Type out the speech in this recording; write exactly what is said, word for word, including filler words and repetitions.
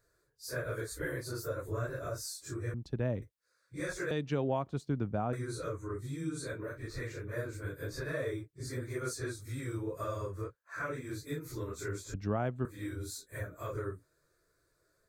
set of experiences that have led us to him today. Yesterday, Joe walked us through the values of reviews and reputation management, and today he's going to give us his view of how to use influencers to drive reviews and other